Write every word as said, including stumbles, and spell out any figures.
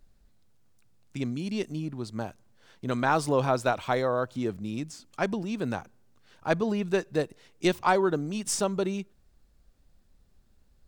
The immediate need was met. You know, Maslow has that hierarchy of needs. I believe in that. I believe that, that if I were to meet somebody